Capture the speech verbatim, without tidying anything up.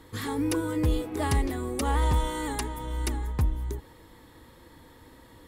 harmonica nawa